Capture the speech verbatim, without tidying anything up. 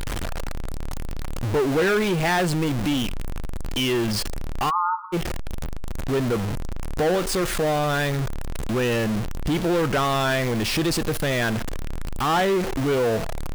But where he has me beat is I, when the bullets are flying, when people are dying, when the shit is hit the fan, I will